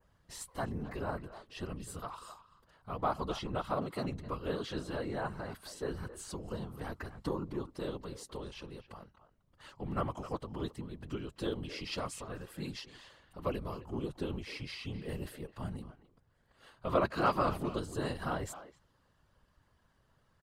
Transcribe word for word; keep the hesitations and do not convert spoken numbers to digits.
סטלינגרד של המזרח. ארבעה חודשים לאחר מכן התברר שזה היה ההפסד הצורם והגדול ביותר בהיסטוריה של יפן. אמנם הכוחות הבריטים איבדו יותר מ-שישה עשר אלף איש, אבל הם הרגו יותר מ-שישים אלף יפנים. אבל הקרב האבוד הזה,